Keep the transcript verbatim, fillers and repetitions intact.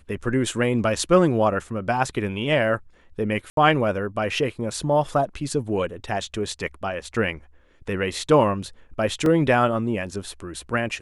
They produce rain by spilling water from a basket in the air. They make fine weather by shaking a small flat piece of wood attached to a stick by a string. They raise storms by strewing down on the ends of spruce branches.